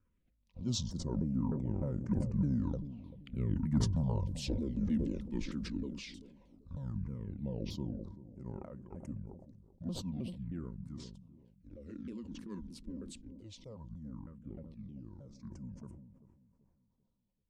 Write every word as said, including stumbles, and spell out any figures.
This is the time of year when I love the new year. You know, it gets more some unbelievable Mister jokes. And uh, also, you know, I, I can, most of the, most of the year I'm just, you know, hey, look what's coming up in sports. But this time of year, I've got the uh, afternoon